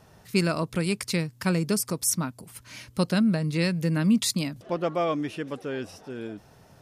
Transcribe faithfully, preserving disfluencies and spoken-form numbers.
Chwilę o projekcie Kalejdoskop Smaków. Potem będzie dynamicznie. Podobało mi się, bo to jest